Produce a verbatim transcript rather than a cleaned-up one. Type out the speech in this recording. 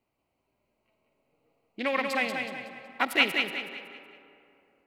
You know what I'm saying? I'm saying